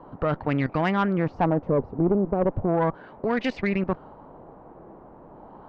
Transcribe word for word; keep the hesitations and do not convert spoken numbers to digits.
book when you're going on your summer trips, reading by the pool, or just reading before